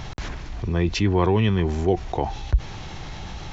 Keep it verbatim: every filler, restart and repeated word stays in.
найти воронины в окко